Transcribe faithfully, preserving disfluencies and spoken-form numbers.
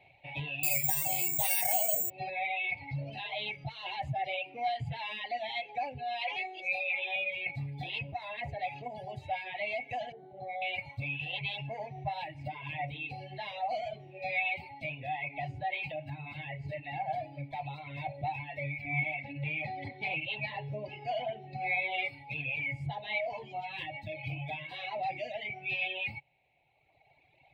Tại bareng Nai pasare ku sale kengai Di pasare ku sale kengai Ini ku pasari naung Tinggal kasari donar senang kamar balik Tinggal ku kengai Samai umat